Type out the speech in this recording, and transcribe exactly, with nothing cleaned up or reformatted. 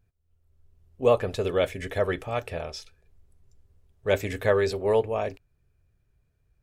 Welcome to the Refuge Recovery Podcast. Refuge Recovery is a worldwide